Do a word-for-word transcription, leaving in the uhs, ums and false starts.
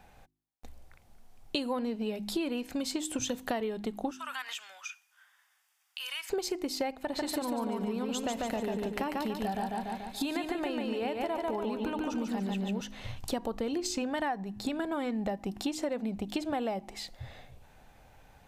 Η γονιδιακή ρύθμιση στους ευκαριωτικούς οργανισμούς. Η ρύθμιση της έκφρασης των γονιδίων στα ευκαριωτικά κύτταρα γίνεται με ιδιαίτερα πολύπλοκους μηχανισμούς και αποτελεί σήμερα αντικείμενο εντατικής ερευνητικής μελέτης.